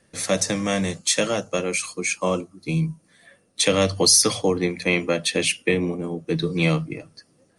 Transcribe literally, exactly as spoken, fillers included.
فت منه چقدر براش خوشحال بودیم، چقدر قصه خوردیم تا این بچه‌ش بمونه و به دنیا بیاد.